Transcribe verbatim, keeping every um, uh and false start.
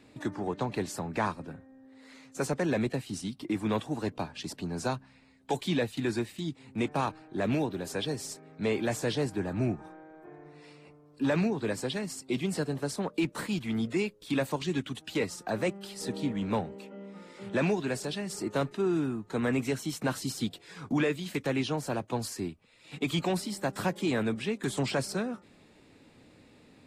que pour autant qu'elle s'en garde. Ça s'appelle la métaphysique et vous n'en trouverez pas chez Spinoza, pour qui la philosophie n'est pas l'amour de la sagesse, mais la sagesse de l'amour. L'amour de la sagesse est d'une certaine façon épris d'une idée qu'il a forgée de toutes pièces, avec ce qui lui manque. L'amour de la sagesse est un peu comme un exercice narcissique, où la vie fait allégeance à la pensée, et qui consiste à traquer un objet que son chasseur